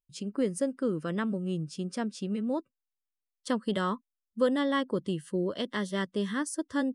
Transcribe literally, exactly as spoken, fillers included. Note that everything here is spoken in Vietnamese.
chính quyền dân cử vào năm một nghìn chín trăm chín mươi mốt. Trong khi đó, vợ Na Lai của tỷ phú Ed Aja Th xuất thân